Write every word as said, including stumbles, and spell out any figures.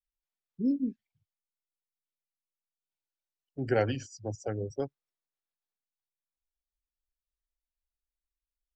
Mm. Gravissima sta cosa.